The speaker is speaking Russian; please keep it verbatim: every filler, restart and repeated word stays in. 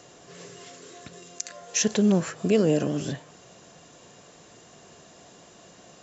шатунов белые розы.